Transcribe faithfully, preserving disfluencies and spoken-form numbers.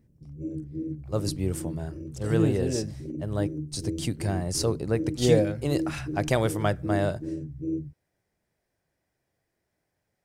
Love is beautiful, man. It really it is, is. And like just the cute kind. It's so like the cute. Yeah. In it, I can't wait for my my. Uh,